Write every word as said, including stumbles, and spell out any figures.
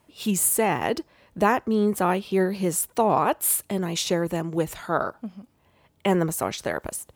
he said, that means I hear his thoughts and I share them with her mm-hmm. and the massage therapist.